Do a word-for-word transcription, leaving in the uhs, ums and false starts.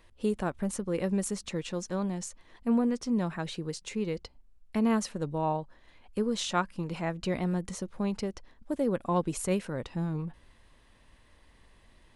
He thought principally of Missus Churchill's illness and wanted to know how she was treated. And as for the ball, it was shocking to have dear Emma disappointed, but they would all be safer at home.